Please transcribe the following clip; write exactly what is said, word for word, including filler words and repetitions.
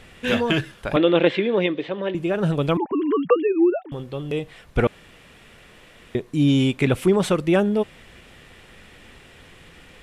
Cuando nos recibimos y empezamos a litigar nos encontramos con un montón de dudas, un montón de problemas, y que los fuimos sorteando